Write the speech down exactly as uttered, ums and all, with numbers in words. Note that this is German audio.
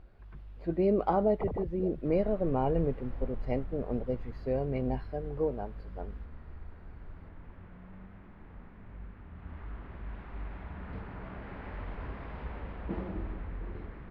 Zudem arbeitete sie mehrere Male mit dem Produzenten und Regisseur Menachem Golan zusammen.